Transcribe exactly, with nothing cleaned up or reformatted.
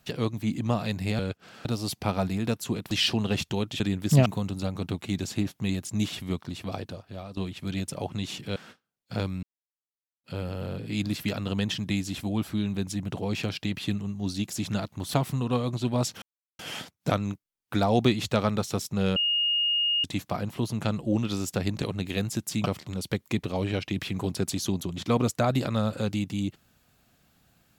irgendwie immer einher, dass es parallel dazu etwas ich schon recht deutlich den wissen ja. konnte und sagen konnte, okay, das hilft mir jetzt nicht wirklich weiter. Ja, also ich würde jetzt auch nicht äh, ähm, äh, ähnlich wie andere Menschen, die sich wohlfühlen, wenn sie mit Räucherstäbchen und Musik sich eine Atmos schaffen oder irgend sowas, dann glaube ich daran, dass das eine positiv beeinflussen kann, ohne dass es dahinter auch eine Grenze ziehen, einen Aspekt gibt, Räucherstäbchen grundsätzlich so und so. Und ich glaube, dass da die, die, die